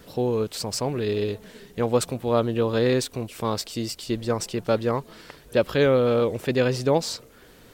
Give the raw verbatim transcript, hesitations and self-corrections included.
pro euh, tous ensemble et, et on voit ce qu'on pourrait améliorer, ce, qu'on, enfin, ce, qui, ce qui est bien, ce qui est pas bien. Puis après, euh, on fait des résidences.